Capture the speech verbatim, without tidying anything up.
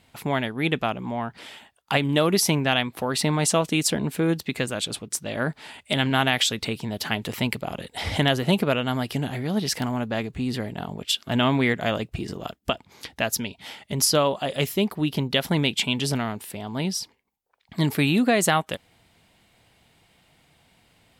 more and I read about it more, I'm noticing that I'm forcing myself to eat certain foods because that's just what's there. And I'm not actually taking the time to think about it. And as I think about it, I'm like, you know, I really just kind of want a bag of peas right now, which I know I'm weird. I like peas a lot, but that's me. And so I, I think we can definitely make changes in our own families. And for you guys out there,